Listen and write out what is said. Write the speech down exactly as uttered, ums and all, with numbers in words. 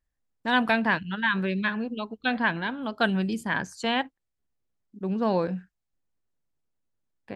Nó làm căng thẳng, nó làm về mạng biết nó cũng căng thẳng lắm, nó cần phải đi xả stress. Đúng rồi.